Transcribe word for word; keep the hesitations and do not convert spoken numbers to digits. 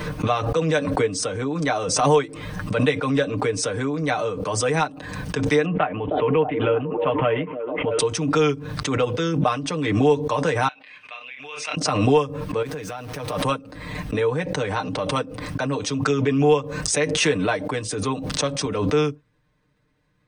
và công nhận quyền sở hữu nhà ở xã hội. Vấn đề công nhận quyền sở hữu nhà ở có giới hạn. Thực tiễn tại một số đô thị lớn cho thấy một số chung cư, chủ đầu tư bán cho người mua có thời hạn và người mua sẵn sàng mua với thời gian theo thỏa thuận. Nếu hết thời hạn thỏa thuận, căn hộ chung cư bên mua sẽ chuyển lại quyền sử dụng cho chủ đầu tư.